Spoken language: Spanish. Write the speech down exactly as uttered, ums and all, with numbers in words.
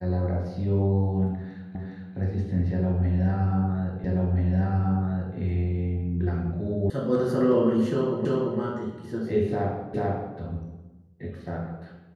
elaboración, resistencia a la humedad, a la humedad, eh, blancura. O sea, puede hacerlo brillo, brillo mate, quizás. Exacto, exacto, exacto.